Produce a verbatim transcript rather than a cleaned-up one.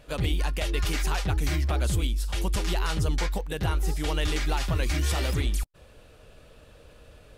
Me, I get the kids hype like a huge bag of sweets. Put up your hands and broke up the dance if you wanna live life on a huge salary.